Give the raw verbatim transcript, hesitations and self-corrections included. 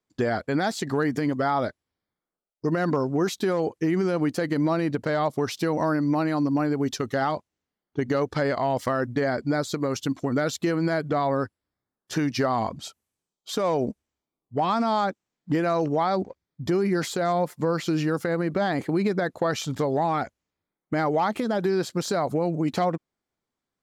debt. And that's the great thing about it. Remember, we're still, even though we're taking money to pay off, we're still earning money on the money that we took out to go pay off our debt. And that's the most important. That's giving that dollar two jobs. So why not, you know, why do it yourself versus your family bank? And we get that question a lot. Man, why can't I do this myself? Well, we talked